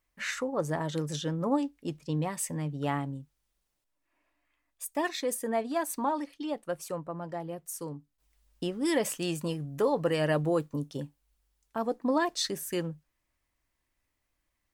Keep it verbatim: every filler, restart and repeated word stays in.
Шо зажил с женой и тремя сыновьями. Старшие сыновья с малых лет во всем помогали отцу, и выросли из них добрые работники. А вот младший сын